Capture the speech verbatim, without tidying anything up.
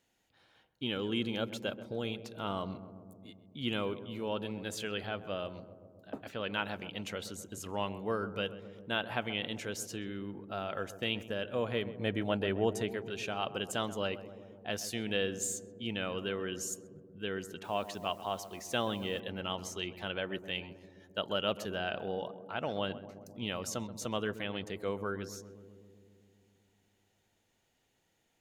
You know, leading up to that point, um, y- you know, you all didn't necessarily have. Um, I feel like not having interest is, is the wrong word, but not having an interest to uh, or think that, oh, hey, maybe one day we'll take over the shop. But it sounds like as soon as, you know, there was there was the talks about possibly selling it, and then obviously kind of everything that led up to that. Well, I don't want, you know, some some other family to take over because